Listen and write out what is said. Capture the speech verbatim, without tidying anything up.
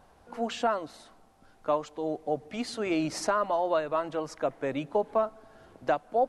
Kakvu šansu, kao što opisuje i sama ova evanđelska perikopa, da